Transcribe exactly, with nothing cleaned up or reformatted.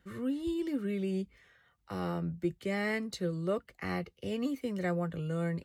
really, really um, began to look at anything that I want to learn